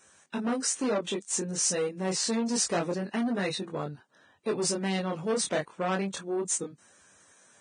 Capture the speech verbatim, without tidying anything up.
Amongst the objects in the scene they soon discovered an animated one. It was a man on horseback riding towards them.